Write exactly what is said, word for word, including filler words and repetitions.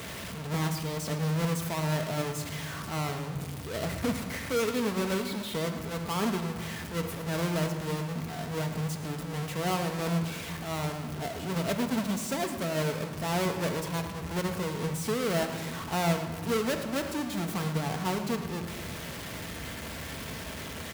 masculinist, I can go as far as um, creating a relationship or bonding with another lesbian uh, who happens to be from Montreal, and then um, uh, you know, everything he says there about what was happening politically in Syria, um, you know, what, what did you find out? How did it,